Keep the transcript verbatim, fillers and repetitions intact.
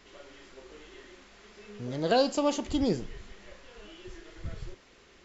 мне нравится ваш оптимизм